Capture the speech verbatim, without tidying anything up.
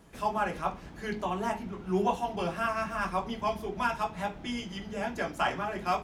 เข้ามาเลยครับคือตอนแรกที่รู้ว่าห้องเบอร์ห้าห้าห้าครับมีความสุขมากครับแฮปปี้ยิ้มแย้มแจ่มใสมากเลยครับ